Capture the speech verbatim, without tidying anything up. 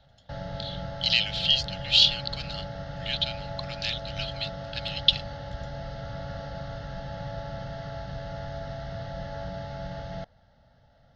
Il est le fils de Lucien Conin, lieutenant-colonel de l'armée américaine.